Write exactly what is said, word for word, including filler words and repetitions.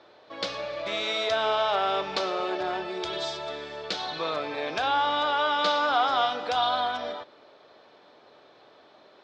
Dia menangis mengenang